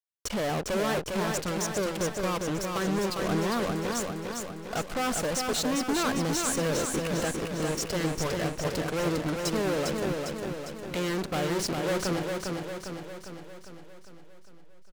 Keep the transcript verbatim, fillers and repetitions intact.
Tail, the light cast on spiritual problems by mental analysis, a process which need not necessarily be conducted from the standpoint of the degraded materialism, and by recent work on